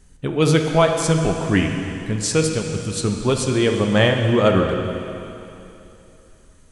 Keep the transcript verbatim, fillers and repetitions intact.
It was a quite simple creed, consistent with the simplicity of the man who uttered it.